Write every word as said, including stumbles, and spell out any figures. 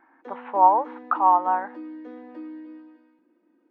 The False Caller.